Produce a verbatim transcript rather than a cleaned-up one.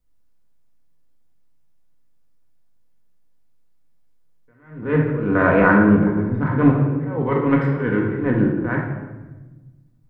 تمام زي الفل، يعني حاسسها حاجة مختلفة وبرضه نكسر الروتين ال بتاعتنا.